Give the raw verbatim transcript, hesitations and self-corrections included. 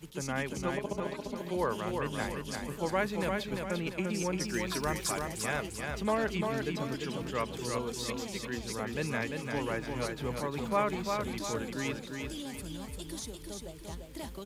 The night was four around midnight, before rising up to only eighty-one degrees around five p m Tomorrow evening, the temperature will drop to a low of sixty degrees around midnight, before rising up to a partly cloudy seventy-four degrees.